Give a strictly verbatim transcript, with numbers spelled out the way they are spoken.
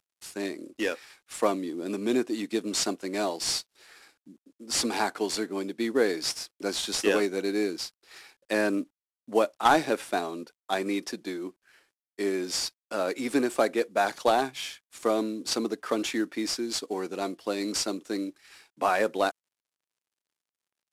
thing yeah. from you. And the minute that you give them something else, some hackles are going to be raised. That's just the yeah. way that it is. And what I have found I need to do is, uh, even if I get backlash from some of the crunchier pieces, or that I'm playing something by a black